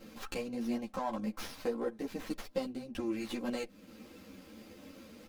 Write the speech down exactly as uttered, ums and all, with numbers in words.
Keynesian economics favor deficit spending to rejuvenate